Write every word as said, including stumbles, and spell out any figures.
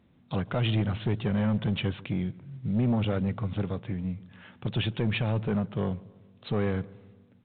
ale každý na světě, nejen ten český, mimořádně konzervativní, protože to jim šáháte na to, co je